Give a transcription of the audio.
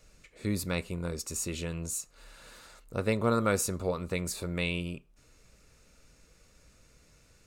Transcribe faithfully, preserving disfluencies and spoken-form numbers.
who's making those decisions. I think one of the most important things for me